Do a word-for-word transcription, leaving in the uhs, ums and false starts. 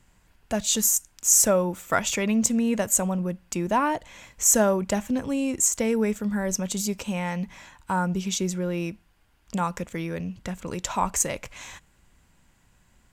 that's just so frustrating to me that someone would do that. So definitely stay away from her as much as you can, um, because she's really not good for you and definitely toxic.